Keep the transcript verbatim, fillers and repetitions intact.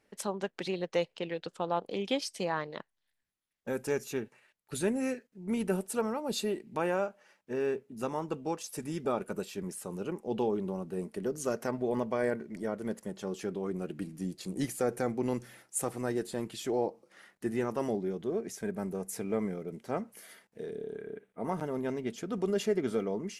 tanıdık biriyle denk geliyordu falan. İlginçti yani. Evet evet şey. Kuzeni miydi hatırlamıyorum ama şey bayağı e, zamanda borç istediği bir arkadaşıymış sanırım. O da oyunda ona denk geliyordu. Zaten bu ona bayağı yardım etmeye çalışıyordu oyunları bildiği için. İlk zaten bunun safına geçen kişi o dediğin adam oluyordu. İsmini ben de hatırlamıyorum tam. E, ama hani onun yanına geçiyordu. Bunda şey de güzel olmuş.